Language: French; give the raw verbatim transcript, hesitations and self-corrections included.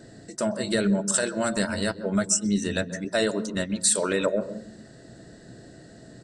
étant également très loin derrière pour maximiser l'appui aérodynamique sur l'aileron.